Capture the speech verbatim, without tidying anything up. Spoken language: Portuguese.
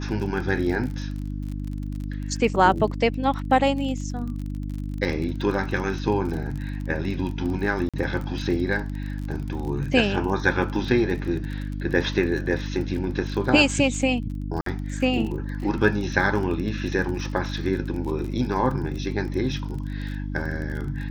fundo, uma variante. Estive lá há pouco tempo, não reparei nisso. É, e toda aquela zona ali do túnel e da Raposeira, portanto, sim, a famosa Raposeira, que, que deve, ter, deve sentir muita saudade. Sim, sim, sim. Não é? Sim. Urbanizaram ali, fizeram um espaço verde enorme, gigantesco. Uh,